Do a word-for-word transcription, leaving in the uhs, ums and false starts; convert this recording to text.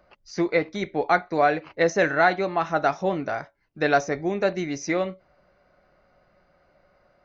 Su equipo actual es el Rayo Majadahonda de la Segunda División